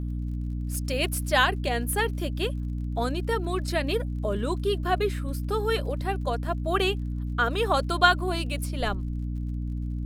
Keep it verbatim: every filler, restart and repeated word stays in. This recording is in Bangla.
স্টেজ চার ক্যান্সার থেকে অনিতা মুরজানির অলৌকিকভাবে সুস্থ হয়ে ওঠার কথা পড়ে আমি হতবাক হয়ে গেছিলাম!